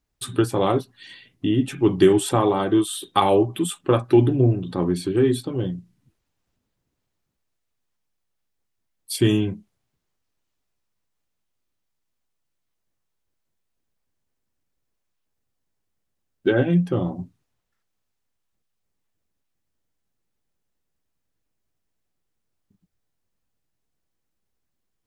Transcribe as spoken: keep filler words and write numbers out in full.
super salários e, tipo, deu salários altos para todo mundo. Talvez seja isso também. Sim, é, então.